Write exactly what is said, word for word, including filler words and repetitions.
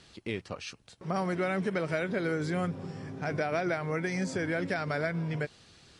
اعطا شد. من امیدوارم که بالاخره تلویزیون حداقل در مورد این سریال که عملاً نیمه